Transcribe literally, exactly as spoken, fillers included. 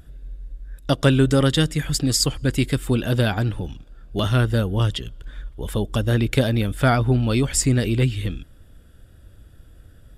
أقل درجات حسن الصحبة كف الأذى عنهم، وهذا واجب، وفوق ذلك أن ينفعهم ويحسن إليهم.